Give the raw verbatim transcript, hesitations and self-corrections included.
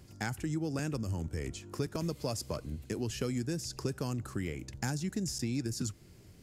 After you will land on the homepage, click on the plus button. It will show you this. Click on Create. As you can see, this is